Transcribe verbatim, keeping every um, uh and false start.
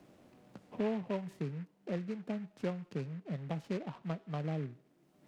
Ho Hong Sing Alvin Tan Cheong Kheng and Bashir Ahmad Mallal